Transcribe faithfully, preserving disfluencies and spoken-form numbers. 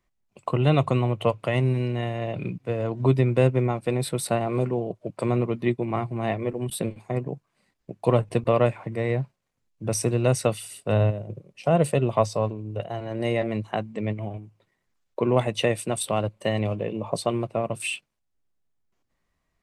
كلنا كنا متوقعين ان بوجود امبابي مع فينيسيوس هيعملوا، وكمان رودريجو معاهم هيعملوا موسم حلو، والكرة هتبقى رايحة جاية. بس للأسف آه، مش عارف ايه اللي حصل، أنانية من حد منهم، كل واحد شايف نفسه على التاني، ولا ايه اللي حصل ما تعرفش.